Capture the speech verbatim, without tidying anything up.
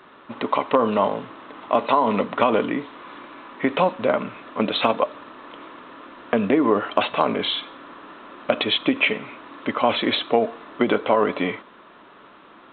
to Capernaum, a town of Galilee, he taught them on the Sabbath. And they were astonished at his teaching, because he spoke with authority.